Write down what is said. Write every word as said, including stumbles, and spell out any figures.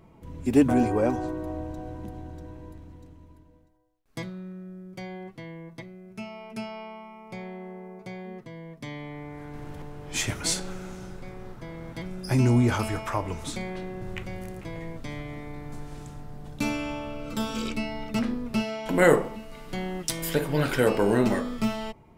You did really well. Seamus, I know you have your problems. Come here. I feel like I want to clear up a rumour.